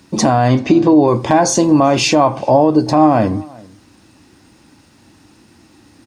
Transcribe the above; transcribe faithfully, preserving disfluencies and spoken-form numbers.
Time, people were passing my shop all the time.